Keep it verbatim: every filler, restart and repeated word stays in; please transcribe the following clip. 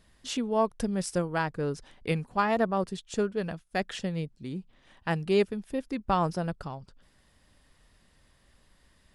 She walked to Mister Raggles, inquired about his children affectionately, and gave him fifty pounds on account.